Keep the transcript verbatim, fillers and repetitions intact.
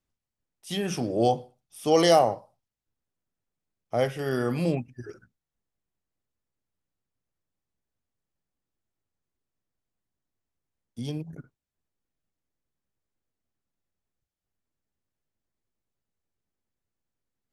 金属、塑料还是木质？应